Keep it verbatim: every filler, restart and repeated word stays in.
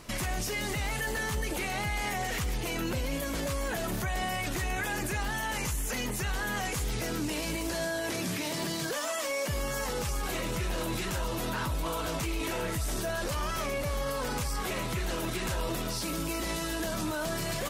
다시 내려놓는 게 이미 너랑 break paradise in dice 은밀히 너를 끄는 light us. Yeah, you know, you know, I wanna be yours. The light us. Yeah, you know, you know, 신기루 너머에